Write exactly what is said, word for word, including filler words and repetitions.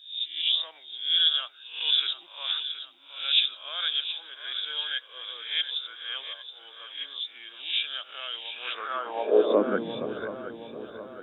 iz samog doniranja, to sve skupa, znači zatvaranje prometa i sve one neposredne aktivnosti rušenja kraju vam možda